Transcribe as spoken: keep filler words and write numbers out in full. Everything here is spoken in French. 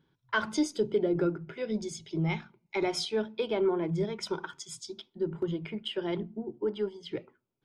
Artiste-pédagogue pluridisciplinaire, elle assure également la direction artistique de projets culturels ou audiovisuels.